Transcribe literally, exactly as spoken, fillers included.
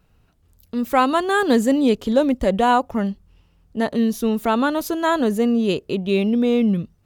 Mframa no ano dzen yɛ kilomita duakron, na nsu mframa no so n'ano dzen yɛ aduonum enum.